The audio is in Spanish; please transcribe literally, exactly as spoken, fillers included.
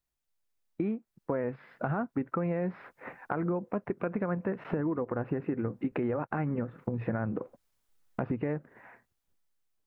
Y pues, ajá, Bitcoin es algo prácti- prácticamente seguro, por así decirlo, y que lleva años funcionando. Así que